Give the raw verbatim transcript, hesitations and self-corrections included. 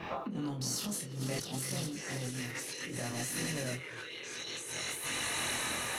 Mon ambition, c'est de mettre en scène une pièce et d'avancer. Euh,